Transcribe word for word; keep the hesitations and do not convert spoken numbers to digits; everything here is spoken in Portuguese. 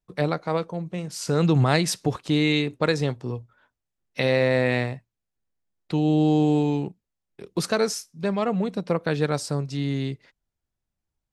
ela acaba compensando mais porque, por exemplo, é, tu, os caras demoram muito a trocar geração de